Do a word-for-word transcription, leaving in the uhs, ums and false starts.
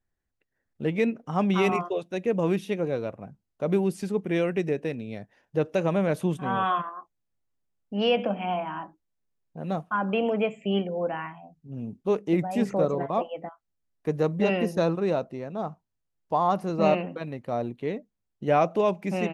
लेकिन हम ये नहीं हाँ सोचते कि भविष्य का क्या करना है, कभी उस चीज को प्रायोरिटी देते नहीं है जब तक हमें महसूस नहीं होता। हाँ, ये तो है यार। है ना। अभी मुझे फील हो रहा है हम्म, तो कि एक भाई चीज करो सोचना आप, चाहिए था। कि जब भी आपकी हम्म। सैलरी आती है ना, पांच हजार हम्म। रुपये निकाल के या तो आप किसी हम्म।